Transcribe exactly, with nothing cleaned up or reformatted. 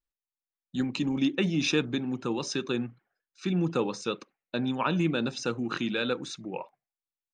يمكن لأي شاب متوسط في المتوسط أن يعلم نفسه خلال أسبوع.